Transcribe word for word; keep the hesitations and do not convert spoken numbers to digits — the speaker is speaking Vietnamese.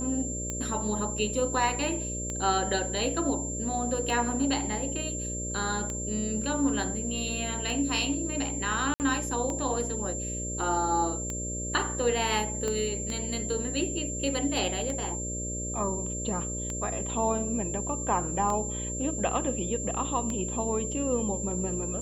học một học kỳ trôi qua, cái uh, đợt đấy có một môn tôi cao hơn mấy bạn đấy, cái uh, có một lần tôi nghe loáng thoáng mấy bạn đó nói xấu tôi, xong rồi uh, tách tôi ra, tôi nên nên tôi mới biết cái cái vấn đề đấy đấy bà. Ừ, trời, vậy thôi mình đâu có cần đâu, giúp đỡ được thì giúp đỡ, không thì thôi, chứ một mình mình mình